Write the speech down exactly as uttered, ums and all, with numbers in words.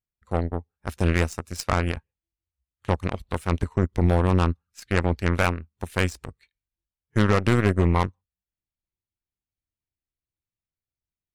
Kongo efter en resa till Sverige. Klockan åtta femtiosju på morgonen skrev hon till en vän på Facebook. Hur har du det, gumman?